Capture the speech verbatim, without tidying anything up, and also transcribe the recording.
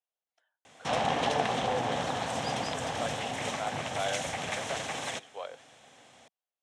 By Nathan McIntyre, his wife.